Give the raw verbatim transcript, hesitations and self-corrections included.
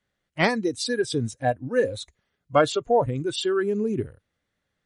and its citizens at risk by supporting the Syrian leader.